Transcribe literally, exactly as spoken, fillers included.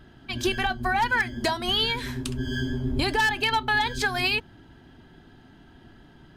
Can't keep it up forever, dummy! You gotta give up eventually!